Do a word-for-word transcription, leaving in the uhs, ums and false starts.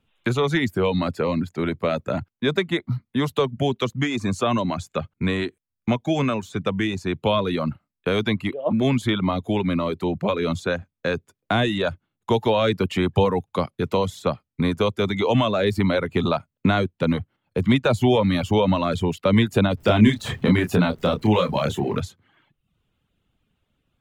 Ja se on siisti homma, että se onnistuu ylipäätään. Jotenkin, just kun puhut tuosta biisin sanomasta, niin mä oon kuunnellut sitä biisiä paljon. Ja jotenkin Joo. mun silmään kulminoituu paljon se, että äijä, koko Aito G-porukka ja tossa, niin te olette jotenkin omalla esimerkillä näyttänyt, että mitä Suomi ja suomalaisuus, tai miltä se näyttää nyt ja miltä se näyttää tulevaisuudessa.